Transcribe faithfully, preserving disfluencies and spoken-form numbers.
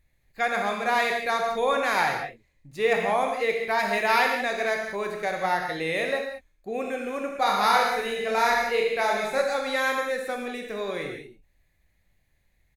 तखन हमरा एकटा फोन आयल जे हम एकटा हेरायल नगरक खोज करबाक लेल कुन-लुन पहाड़ श्रृंखलाक एकटा विशद अभियानमे सम्मिलित होइ।